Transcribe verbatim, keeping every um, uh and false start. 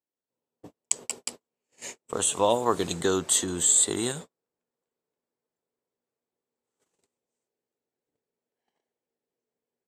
First of all, we're going to go to Cydia.